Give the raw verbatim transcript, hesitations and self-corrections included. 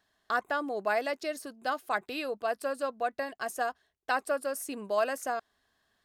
आतां मोबायलाचेर सुद्दां फाटीं येवपाचो जो बटन आसा ताचो जो सिम्बॉल आसा